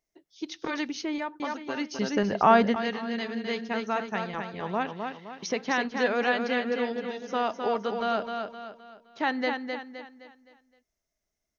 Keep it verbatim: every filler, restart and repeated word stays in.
Hiç böyle bir şey yapmadıkları için işte ailelerinin evindeyken zaten yapmıyorlar. İşte kendi öğrenci evleri olduysa orada da kendileri